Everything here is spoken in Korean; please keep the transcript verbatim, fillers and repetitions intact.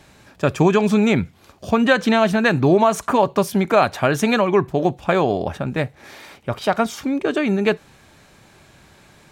자, 조정수님, 혼자 진행하시는데 노마스크 어떻습니까? 잘생긴 얼굴 보고 파요 하셨는데 역시 약간 숨겨져 있는 게